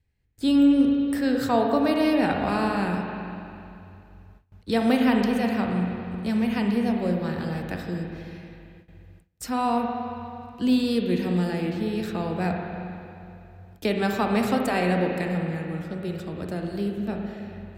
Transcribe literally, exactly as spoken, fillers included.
ยิ่งคือเขาก็ไม่ได้แบบว่ายังไม่ทันที่จะทำยังไม่ทันที่จะโวยวายอะไรแต่คือชอบรีบหรือทำอะไรที่เขาแบบเก็ตไหมความไม่เข้าใจระบบการทำงานบนเครื่องบินเขาก็จะรีบแบบ